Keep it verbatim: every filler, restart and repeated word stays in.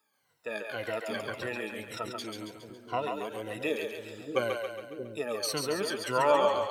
that I got the opportunity to come to Hollywood, and I did. But, you know, so there was a draw